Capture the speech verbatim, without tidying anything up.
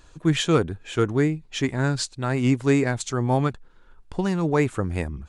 "We should, should we?" she asked naively after a moment, pulling away from him